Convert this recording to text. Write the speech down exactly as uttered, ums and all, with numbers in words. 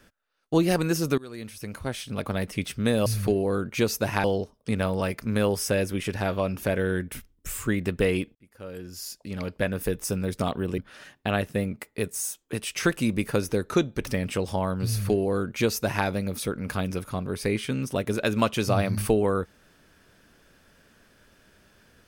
Well, yeah, I mean, this is the really interesting question. Like when I teach Mill for just the how, you know, like Mill says we should have unfettered free debate because, you know, it benefits and there's not really. And I think it's it's tricky because there could be potential harms mm-hmm. for just the having of certain kinds of conversations. Like as, as much as mm-hmm. I am for